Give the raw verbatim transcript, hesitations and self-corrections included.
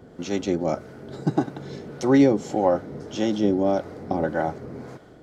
J J Watt. three oh four, J J Watt autograph.